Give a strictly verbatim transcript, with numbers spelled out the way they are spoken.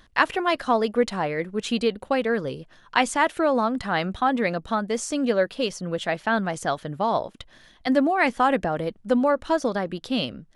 After my colleague retired, which he did quite early, I sat for a long time pondering upon this singular case in which I found myself involved, and the more I thought about it, the more puzzled I became.